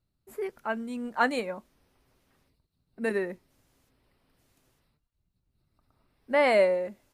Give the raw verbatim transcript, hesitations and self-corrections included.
한식 아닌 아니에요. 네네. 네.